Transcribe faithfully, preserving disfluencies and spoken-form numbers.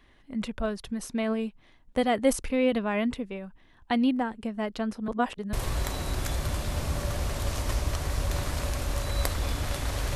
interposed Miss Maylie, that at this period of our interview I need not give that gentleman blush in the